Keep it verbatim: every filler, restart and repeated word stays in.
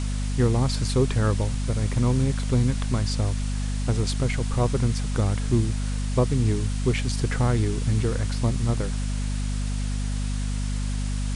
Your loss is so terrible that I can only explain it to myself as a special providence of God who, loving you, wishes to try you and your excellent mother.